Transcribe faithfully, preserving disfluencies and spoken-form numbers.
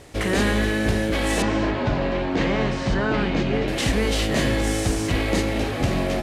'cause they're so nutritious.